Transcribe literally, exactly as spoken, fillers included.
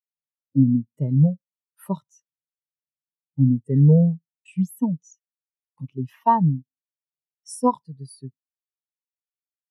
on est tellement forte, on est tellement puissante. Quand les femmes sortent de ce